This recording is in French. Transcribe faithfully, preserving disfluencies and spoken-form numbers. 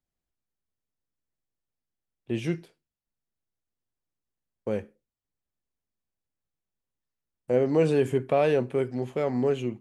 Les joutes. Ouais. Euh, moi, j'avais fait pareil un peu avec mon frère. Moi, je